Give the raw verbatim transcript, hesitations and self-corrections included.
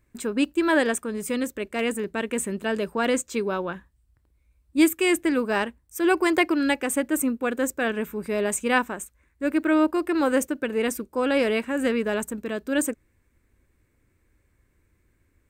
víctima de las condiciones precarias del Parque Central de Juárez, Chihuahua. Y es que este lugar solo cuenta con una caseta sin puertas para el refugio de las jirafas, lo que provocó que Modesto perdiera su cola y orejas debido a las temperaturas